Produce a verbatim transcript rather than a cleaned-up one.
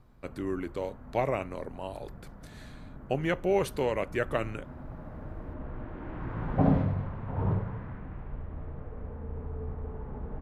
naturligt och paranormalt. Om jag påstår att jag kan